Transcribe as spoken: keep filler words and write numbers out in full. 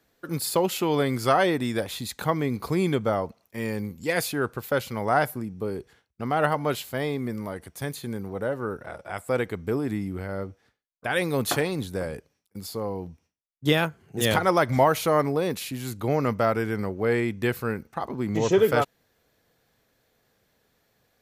certain social anxiety that she's coming clean about. And yes, you're a professional athlete, but no matter how much fame and like attention and whatever athletic ability you have, that ain't gonna change that. And so yeah, it's yeah. kind of like Marshawn Lynch. She's just going about it in a way different, probably more professional.